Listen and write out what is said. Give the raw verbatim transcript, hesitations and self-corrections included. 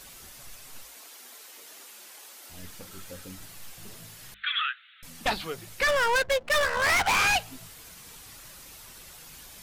I accept your second. Come on! Yes, Whippy! Come on, Whippy! Come on, Whippy!